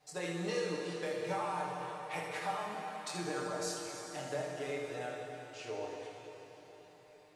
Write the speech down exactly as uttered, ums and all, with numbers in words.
They knew that God had come to their rescue, and that gave them joy.